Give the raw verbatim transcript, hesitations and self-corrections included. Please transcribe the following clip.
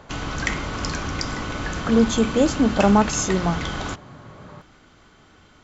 включи песню про максима